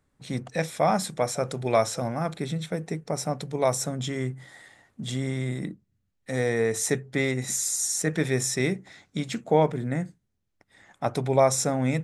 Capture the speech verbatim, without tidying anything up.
Que é fácil passar a tubulação lá, porque a gente vai ter que passar uma tubulação de, de eh, C P, C P V C e de cobre, né? A tubulação